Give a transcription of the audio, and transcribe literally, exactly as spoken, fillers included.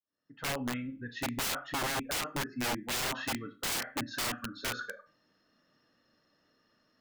She told me that she got to meet up with you while she was back in San Francisco.